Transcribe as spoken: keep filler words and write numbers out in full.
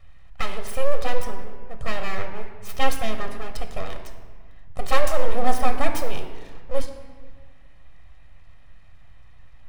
I have seen the gentleman, replied Oliver, scarcely able to articulate. The gentleman who was so good to me, Miss